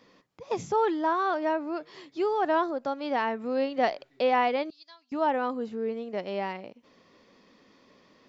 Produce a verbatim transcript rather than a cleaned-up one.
that is so loud you are rude you are the one who told me that I'm ruining the A I then now you are the one who's ruining the A I